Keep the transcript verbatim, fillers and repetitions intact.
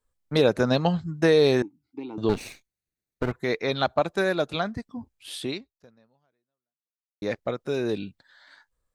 Mira, tenemos de, de las dos, porque en la parte del Atlántico, sí, tenemos, ya es parte del,